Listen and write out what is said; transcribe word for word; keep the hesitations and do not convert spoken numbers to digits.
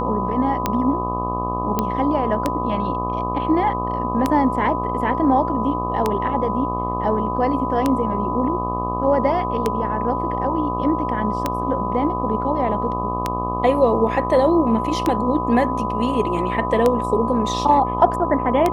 قربنا بيهم وبيخلي علاقتنا، يعني احنا مثلا ساعات ساعات المواقف دي او القعده دي او الكواليتي تايم زي ما بيقولوا هو ده اللي بيعرفك قوي قيمتك عن الشخص اللي قدامك وبيقوي علاقتكم. ايوه، وحتى لو مفيش مجهود مادي كبير، يعني حتى لو الخروجه مش اه ابسط الحاجات